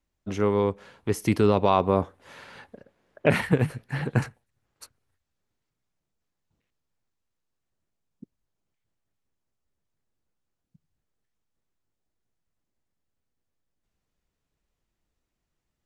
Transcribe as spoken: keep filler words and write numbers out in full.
Gio vestito da papa.